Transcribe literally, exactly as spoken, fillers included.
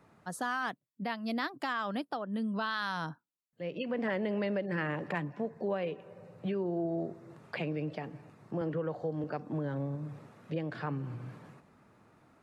ประสาทดังยะนางกล่าวในตอนหนึ่งว่าและอีกปัญหาหนึ่งเป็นปัญหาการปลูกกล้วยอยู่แขวงเวียงจันทน์เมืองโทรคมกับเมืองเวียงคำ